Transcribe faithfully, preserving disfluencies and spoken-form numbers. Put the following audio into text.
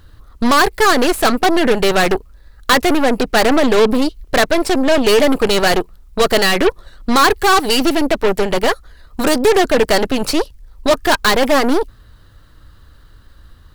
Markka అనే సంపన్నుడుండేవాడు. అతని వంటి పరమ లోభి ప్రపంచంలో లేడనుకునేవారు. ఒకనాడు మార్కా వీధి వెంట పోతుండగా వృద్ధుడొకడు కనిపించి, ఒక్క అరగాని